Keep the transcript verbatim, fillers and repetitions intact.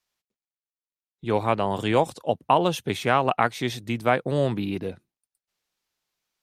Jo ha dan rjocht op alle spesjale aksjes dy't wy oanbiede.